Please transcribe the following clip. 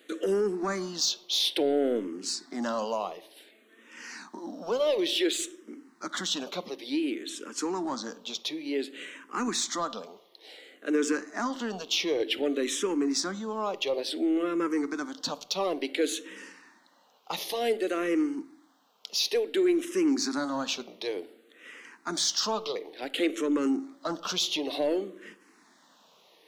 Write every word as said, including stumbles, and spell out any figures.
always storms in our life. When I was just a Christian a couple of years, that's all I was, just two years, I was struggling. And there was an elder in the church one day saw me and he said, "Are you all right, John?" I said, "Well, I'm having a bit of a tough time because I find that I'm still doing things that I know I shouldn't do. I'm struggling. I came from an unchristian home.